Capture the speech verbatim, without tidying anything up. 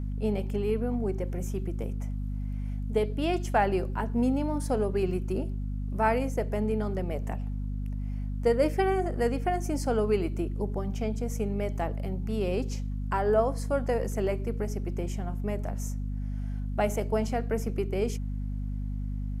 in equilibrium with the precipitate. The pH value at minimum solubility varies depending on the metal. The difference, the difference in solubility upon changes in metal and pH allows for the selective precipitation of metals. By sequential precipitation,